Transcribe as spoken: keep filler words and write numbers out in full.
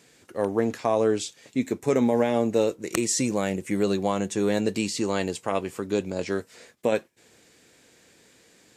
or ring collars. You could put them around the, the A C line if you really wanted to, and the D C line is probably for good measure. But